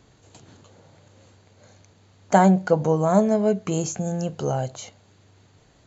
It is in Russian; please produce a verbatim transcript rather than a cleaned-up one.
танька буланова песня не плачь